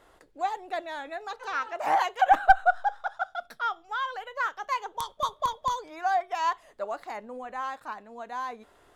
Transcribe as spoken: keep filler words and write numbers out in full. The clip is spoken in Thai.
แว่นกันอ่ะงั้นหน้ากากกระแทกกันขำมากเลยหน้ากากกระแทกกันปอกปอกปอกปอกอย่างนี้เลยแกแต่ว่าแขนนัวได้ขานัวได้